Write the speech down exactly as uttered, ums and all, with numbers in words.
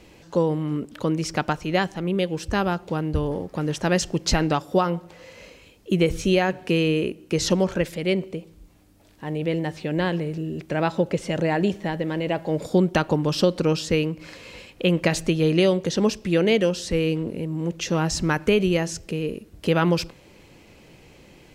con, con discapacidad. A mí me gustaba cuando, cuando estaba escuchando a Juan y decía que, que somos referente a nivel nacional, el trabajo que se realiza de manera conjunta con vosotros en, en Castilla y León, que somos pioneros en, en muchas materias que, que vamos